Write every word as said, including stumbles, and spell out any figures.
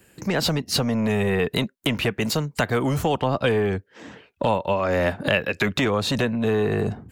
mere som en, som en, øh, en, en Pierre Benson, der kan udfordre, øh, og, og er, er dygtig også i den, øh,